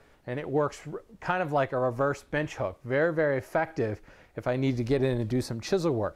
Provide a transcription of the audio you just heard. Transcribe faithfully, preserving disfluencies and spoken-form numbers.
and it works kind of like a reverse bench hook. Very, very effective if I need to get in and do some chisel work.